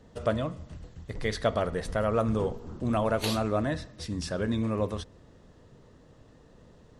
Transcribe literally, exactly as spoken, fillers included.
español es que es capaz de estar hablando una hora con un albanés sin saber ninguno de los dos